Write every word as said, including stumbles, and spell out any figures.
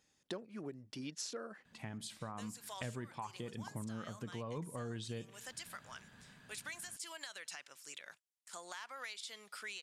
Don't you indeed, sir? Attempts from every pocket and corner of the globe, or is it with a different one? Which brings us to another type of leader: collaboration creation.